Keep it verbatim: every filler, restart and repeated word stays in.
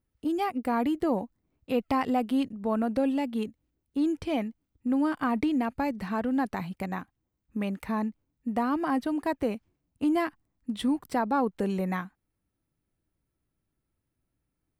ᱤᱧᱟᱹᱜ ᱜᱟᱹᱰᱤ ᱫᱚ ᱮᱴᱟᱜ ᱞᱟᱹᱜᱤᱫ ᱵᱚᱱᱚᱫᱚᱞ ᱞᱟᱹᱜᱤᱫ ᱤᱧ ᱴᱷᱮᱱ ᱱᱚᱶᱟ ᱟᱹᱰᱤ ᱱᱟᱯᱟᱭ ᱫᱷᱟᱨᱚᱱᱟ ᱛᱟᱦᱮᱸ ᱠᱟᱱᱟ, ᱢᱮᱱᱠᱷᱟᱱ ᱫᱟᱢ ᱟᱧᱡᱚᱢ ᱠᱟᱛᱮ ᱤᱧᱟᱹᱜ ᱡᱷᱩᱸᱠ ᱪᱟᱵᱟ ᱩᱛᱟᱹᱨ ᱞᱮᱱᱟ ᱾